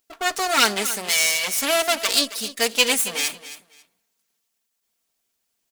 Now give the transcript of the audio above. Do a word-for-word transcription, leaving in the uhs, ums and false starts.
ことなんですね。それはなんかいいきっかけですね。